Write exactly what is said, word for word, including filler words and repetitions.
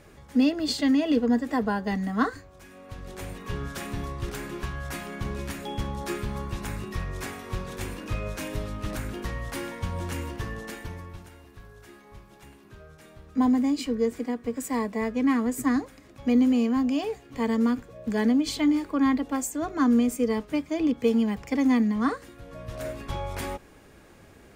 මේ මිශ්‍රණය ලිප මත තබා ගන්නවා. මම දැන් sugar syrup එක සාදාගෙන අවසන්. මෙන්න මේ වගේ තරමක් ඝන මිශ්‍රණයක් වුණාට පස්සෙ මම මේ syrup එක ලිපෙන් ඉවත් කර ගන්නවා.